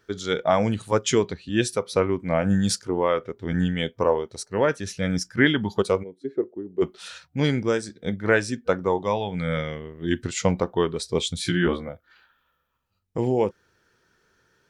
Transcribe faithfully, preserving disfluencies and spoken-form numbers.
А у них в отчетах есть абсолютно, они не скрывают этого, не имеют права это скрывать. Если они скрыли бы хоть одну циферку, им бы, ну, им грозит тогда уголовное, и причем такое достаточно серьезное. Вот.